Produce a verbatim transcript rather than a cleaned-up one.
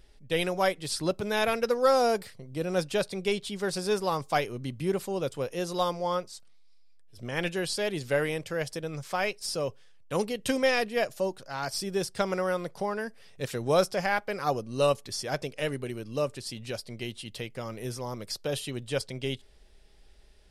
Dana White just slipping that under the rug, getting us Justin Gaethje versus Islam fight. It would be beautiful. That's what Islam wants. His manager said he's very interested in the fight, so don't get too mad yet, folks. I see this coming around the corner. If it was to happen, I would love to see. I think everybody would love to see Justin Gaethje take on Islam, especially with Justin Gaethje